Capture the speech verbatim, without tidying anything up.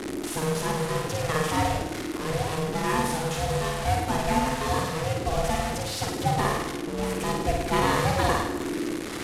संस्थापनांची नावे आणि अंतराळ संशोधनाकडे पर्यटनाला हानी पोहोचण्याची शक्यता याचा तिटकारा आहे मला.